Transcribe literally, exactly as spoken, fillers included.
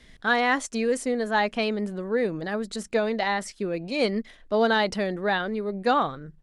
I asked you as soon as I came into the room, and I was just going to ask you again, but when I turned round you were gone.